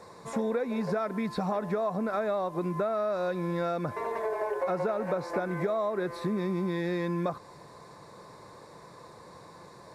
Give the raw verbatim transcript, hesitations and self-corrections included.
Sure-i Zerbi çahargahın ayağındayım, ezel besten yar etsin.